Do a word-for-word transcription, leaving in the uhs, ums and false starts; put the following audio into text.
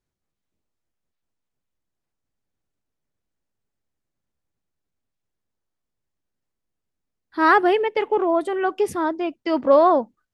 हाँ भाई, मैं तेरे को रोज उन लोग के साथ देखती हूँ ब्रो।